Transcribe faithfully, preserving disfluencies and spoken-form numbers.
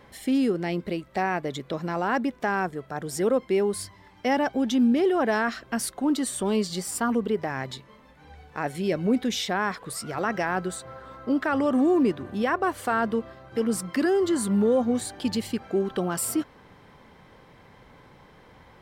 Fio na empreitada de torná-la habitável para os europeus era o de melhorar as condições de salubridade. Havia muitos charcos e alagados, um calor úmido e abafado pelos grandes morros que dificultam a circulação.